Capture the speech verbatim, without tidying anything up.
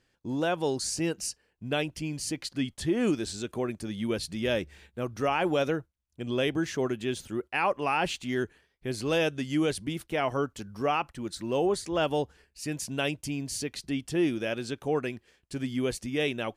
level since nineteen sixty-two. This is according to the U S D A. Now, dry weather and labor shortages throughout last year has led the U S beef cow herd to drop to its lowest level since nineteen sixty-two. That is according to the U S D A. Now,